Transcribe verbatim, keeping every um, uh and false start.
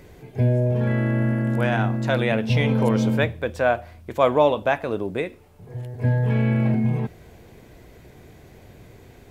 Wow, totally out of tune chorus effect, but uh, if I roll it back a little bit,